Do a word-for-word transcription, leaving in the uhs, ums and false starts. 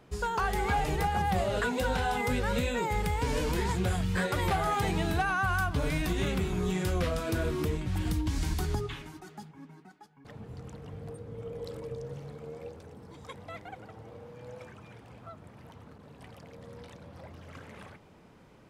Are you ready? I'm falling in love with you. There is nothing. I'm falling in love with you. Giving you all of me.